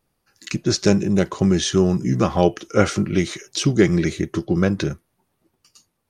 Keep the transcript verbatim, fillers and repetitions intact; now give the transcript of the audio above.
Gibt es denn in der Kommission überhaupt öffentlich zugängliche Dokumente?